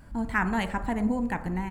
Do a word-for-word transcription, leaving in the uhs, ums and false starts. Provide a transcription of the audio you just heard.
เอาถามหน่อยครับใครเป็นผู้กำกับกันแน่